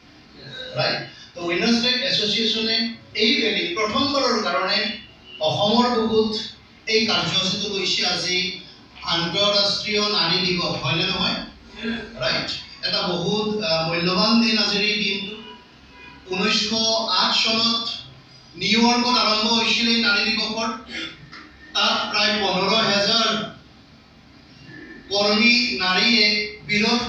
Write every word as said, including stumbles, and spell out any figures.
right? তো winners take এছ'চিয়েশ্যনে এইবেলি প্ৰথমবাৰৰ কাৰণে অসমৰ বুকুত এই কাৰ্যসূচীটো লৈছে আজি আন্তঃৰাষ্ট্ৰীয় নাৰী দিৱস হয়নে নহয় ৰাইট এটা বহুত মূল্যৱান দিন আজিৰ এই দিনটো ঊনৈছশ আঠ চনত নিউয়ৰ্কত আৰম্ভ হৈছিল এই নাৰী দিৱসৰ তাত প্ৰায় পোন্ধৰ হাজাৰ কৰ্মী নাৰীয়ে বিৰোধ